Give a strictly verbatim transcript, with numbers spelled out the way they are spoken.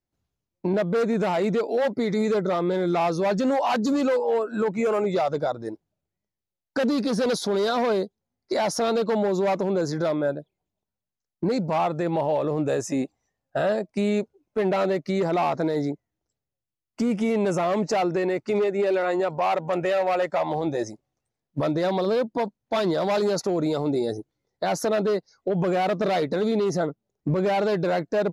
नब्बे की दहाई के वो पीटीवी के ड्रामे ने लाजवाब जिन्हों अज भी लो, लोकी उन्होंने याद करते हैं। कभी किसी ने सुनिया होए कि इस तरह के कोई मौजूआत होंदे सी ड्रामिਆਂ ਦੇ? नहीं, बाहर के माहौल होंदे सी है कि पिंडां दे की हालात ने जी, की की निज़ाम चलते ने, किवें दियां लड़ाइयां बाहर बंदियां वाले काम होंदे सी। बंदियां मतलब भाइयां वालियां स्टोरियां होंदियां सी। इस तरह के वो बगैरत राइटर भी नहीं सन, बगैर दे डायरैक्टर